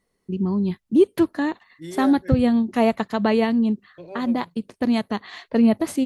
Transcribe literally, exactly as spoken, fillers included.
di maunya gitu Kak, Iya sama tuh kan? yang kayak kakak bayangin, ada Mm-mm. itu ternyata ternyata si